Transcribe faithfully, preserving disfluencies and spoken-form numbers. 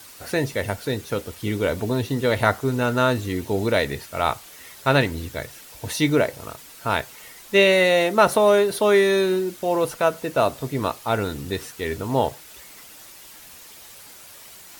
ひゃくセンチからひゃくセンチちょっと切るぐらい。僕の身長がひゃくななじゅうごぐらいですから、かなり短いです。腰ぐらいかな。はい。で、まあそういう、そういうポールを使ってた時もあるんですけれども、